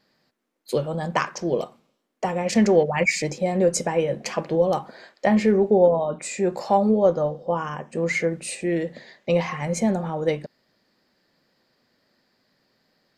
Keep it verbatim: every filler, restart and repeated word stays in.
左右能打住了，大概甚至我玩十天六七百也差不多了。但是如果去康沃的话，就是去那个海岸线的话，我得